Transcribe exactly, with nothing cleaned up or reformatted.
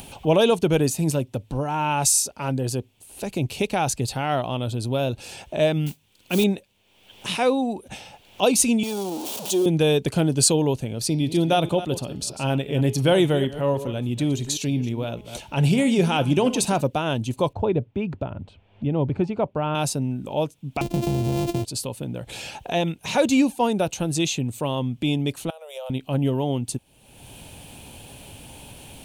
What I loved about it is things like the brass, and there's a fucking kick-ass guitar on it as well. Um, I mean, how... I've seen you doing the, the kind of the solo thing. I've seen you doing that a couple of times, and and it's very, very powerful, and you do it extremely well. And here you have, you don't just have a band, you've got quite a big band, you know, because you've got brass and all of stuff in there. Um, how do you find that transition from being Mick Flannery on, on your own to...